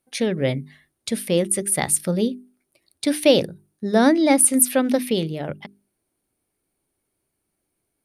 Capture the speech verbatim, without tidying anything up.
children to fail successfully? To fail, learn lessons from the failure